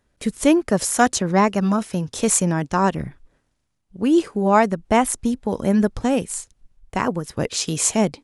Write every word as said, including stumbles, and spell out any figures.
To think of such a ragamuffin kissing our daughter. We who are the best people in the place. That was what she said.